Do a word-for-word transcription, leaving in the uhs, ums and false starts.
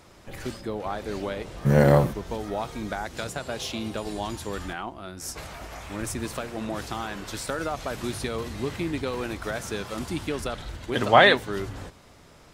It could go either way. Yeah. Bwipo walking back, does have that Sheen double longsword now. As we're going to see this fight one more time. Just started off by Busio looking to go in aggressive. Umti heals up with and the Wyatt fruit.